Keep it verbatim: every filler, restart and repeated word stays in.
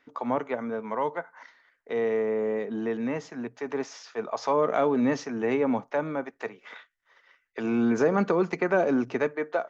كمرجع من المراجع آه، للناس اللي بتدرس في الآثار أو الناس اللي هي مهتمة بالتاريخ. ال- زي ما انت قلت كده، الكتاب بيبدأ